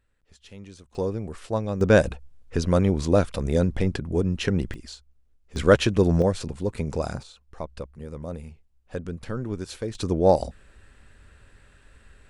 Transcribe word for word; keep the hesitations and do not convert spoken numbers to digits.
His changes of clothing were flung on the bed. His money was left on the unpainted wooden chimney-piece. His wretched little morsel of looking-glass, propped up near the money, had been turned with its face to the wall.